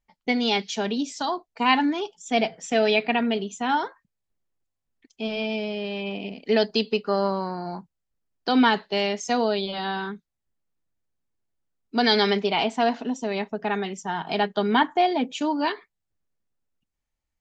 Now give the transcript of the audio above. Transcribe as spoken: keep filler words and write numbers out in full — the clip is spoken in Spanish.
Tenía chorizo, carne, cere- cebolla caramelizada, eh, lo típico, tomate, cebolla. Bueno, no, mentira, esa vez la cebolla fue caramelizada. Era tomate, lechuga,